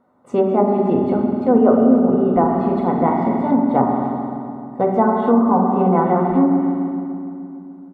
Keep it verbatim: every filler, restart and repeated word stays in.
接下去几周就有意无意的去传达室站着，和张书红姐聊聊天。